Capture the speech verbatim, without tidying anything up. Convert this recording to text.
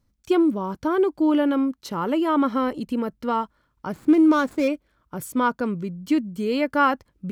नित्यं वातानुकूलनं चालयामः इति मत्वा अस्मिन् मासे अस्माकं विद्युद्देयकात्